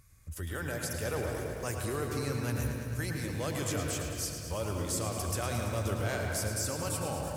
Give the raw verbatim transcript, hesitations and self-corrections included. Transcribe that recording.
For your next getaway, like European linen, premium luggage options, buttery soft Italian leather bags, and so much more,